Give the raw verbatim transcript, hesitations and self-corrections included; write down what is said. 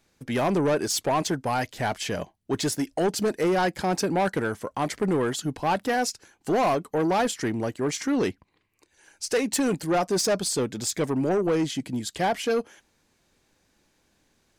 Beyond the Rut is sponsored by Capsho, which is the ultimate A I content marketer for entrepreneurs who podcast, vlog, or live stream like yours truly. Stay tuned throughout this episode to discover more ways you can use Capsho